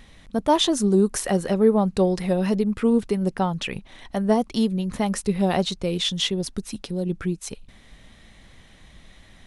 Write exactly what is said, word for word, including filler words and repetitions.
Natasha's looks, as everyone told her, had improved in the country, and that evening, thanks to her agitation, she was particularly pretty.